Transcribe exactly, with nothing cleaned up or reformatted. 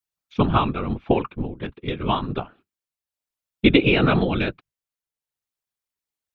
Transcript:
som handlar om folkmordet i Rwanda. I det ena målet